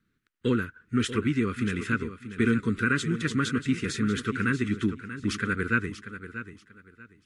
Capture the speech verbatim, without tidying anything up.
Hola, nuestro vídeo ha finalizado, pero encontrarás muchas más noticias en nuestro canal de YouTube. Busca la verdad.